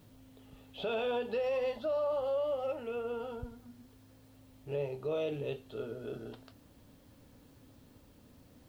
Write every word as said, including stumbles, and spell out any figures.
se désolent les goélettes.